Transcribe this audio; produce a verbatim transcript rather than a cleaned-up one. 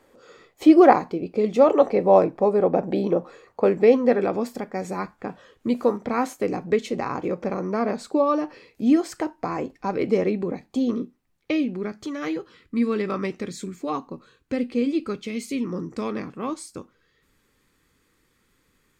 Figuratevi che il giorno che voi, povero bambino, col vendere la vostra casacca, mi compraste l'abbecedario per andare a scuola, io scappai a vedere i burattini e il burattinaio mi voleva mettere sul fuoco perché gli cocessi il montone arrosto.